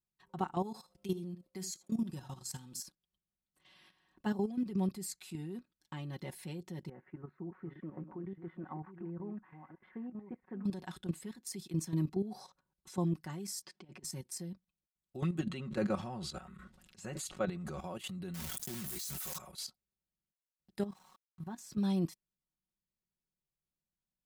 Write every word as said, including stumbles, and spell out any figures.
aber auch den des Ungehorsams. Baron de Montesquieu, einer der Väter der philosophischen und politischen Aufklärung, schrieb siebzehnhundertachtundvierzig in seinem Buch »Vom Geist der Gesetze«: Unbedingter Gehorsam setzt bei dem Gehorchenden Unwissen voraus. Doch was meint